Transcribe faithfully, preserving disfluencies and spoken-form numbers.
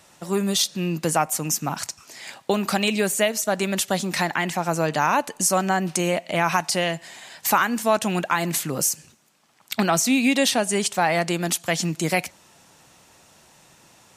römischen Besatzungsmacht. Und Cornelius selbst war dementsprechend kein einfacher Soldat, sondern der, er hatte Verantwortung und Einfluss. Und aus jüdischer Sicht war er dementsprechend direkt